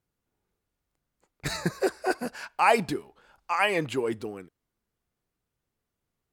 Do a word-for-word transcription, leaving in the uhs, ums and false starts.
I do. I enjoy doing it.